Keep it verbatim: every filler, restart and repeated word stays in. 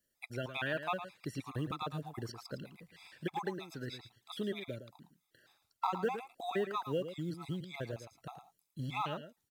Exam आया था, किसी को नहीं पता था, डिस्कस कर लेंगे। रिपोर्टिंग सदस्य सुनिए बात, अगर कोई वर्क यूज नहीं किया जा सकता या